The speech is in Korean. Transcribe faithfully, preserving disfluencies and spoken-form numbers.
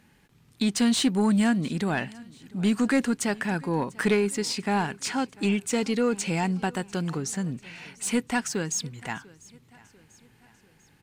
이천십오 년 일월 미국에 도착하고 그레이스 씨가 첫 일자리로 제안받았던 곳은 세탁소였습니다.